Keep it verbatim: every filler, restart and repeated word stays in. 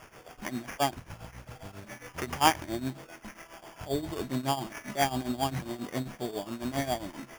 and the sun. The diamond hold the knot down in one hand and pull on the nail end.